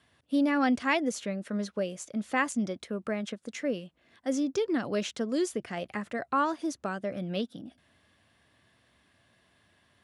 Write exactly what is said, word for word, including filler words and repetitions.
He now untied the string from his waist and fastened it to a branch of the tree, as he did not wish to lose the kite after all his bother in making it.